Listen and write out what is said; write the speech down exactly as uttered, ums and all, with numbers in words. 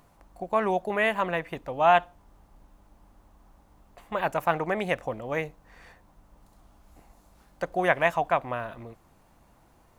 กูก็รู้กูไม่ได้ทำอะไรผิดแต่ว่ามันอาจจะฟังดูไม่มีเหตุผลนะเว้ยแต่กูอยากได้เขากลับมามึง